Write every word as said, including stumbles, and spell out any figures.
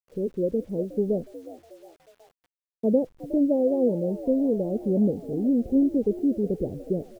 合格的财务顾问。好的，现在让我们深入了解美国运通这个季度的表现。